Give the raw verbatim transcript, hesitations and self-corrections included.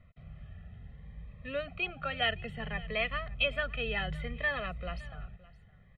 L'últim collar que s'arreplega és el que hi ha al centre de la plaça.